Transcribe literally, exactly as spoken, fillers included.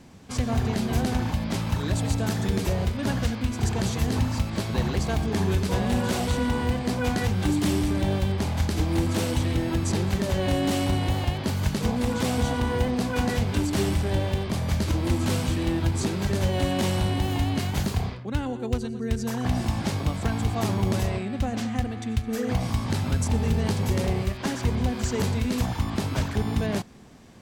Unless we start to get we're not gonna be discussions. Then let's start with when I woke I was in prison, but my friends were far away, and if I hadn't had them a toothpick, I might still be there today. I was getting left to safety, and I couldn't bear